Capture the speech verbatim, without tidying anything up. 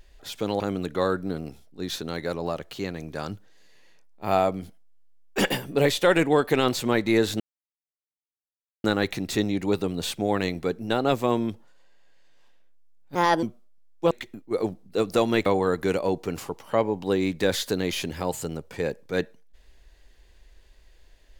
spent a lot of time in the garden, and Lisa and I got a lot of canning done. Um, but I started working on some ideas, and then I continued with them this morning, but none of them, um, well, they'll make our a good open for probably Destination Health in the Pit. But